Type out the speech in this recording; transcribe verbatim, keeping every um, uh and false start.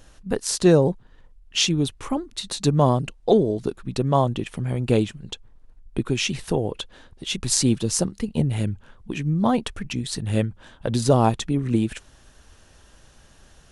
But still, she was prompted to demand all that could be demanded from her engagement, because she thought that she perceived as something in him which might produce in him a desire to be relieved